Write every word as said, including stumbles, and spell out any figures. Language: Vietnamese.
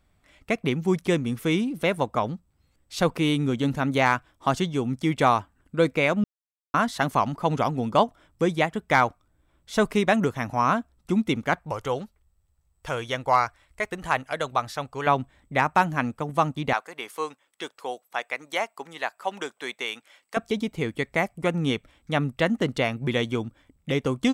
Các điểm vui chơi miễn phí, vé vào cổng. Sau khi người dân tham gia, họ sử dụng chiêu trò lôi kéo mua hóa sản phẩm không rõ nguồn gốc với giá rất cao. Sau khi bán được hàng hóa, chúng tìm cách bỏ trốn. Thời gian qua, các tỉnh thành ở đồng bằng sông Cửu Long đã ban hành công văn chỉ đạo các địa phương trực thuộc phải cảnh giác cũng như là không được tùy tiện cấp giấy giới thiệu cho các doanh nghiệp nhằm tránh tình trạng bị lợi dụng để tổ chức